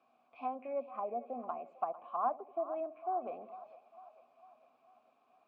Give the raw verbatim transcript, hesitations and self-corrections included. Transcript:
pancreatitis in mice by positively improving